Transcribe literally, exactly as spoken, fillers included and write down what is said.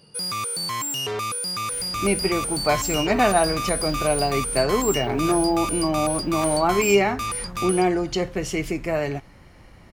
Mi preocupación era la lucha contra la dictadura, no, no, no había una lucha específica de la